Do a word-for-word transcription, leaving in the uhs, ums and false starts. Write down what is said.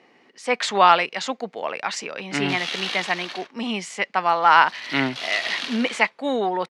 seksuaali- ja sukupuoliasioihin, mm. siihen, että miten sä, niin kuin, mihin se tavallaan mm. sä kuulut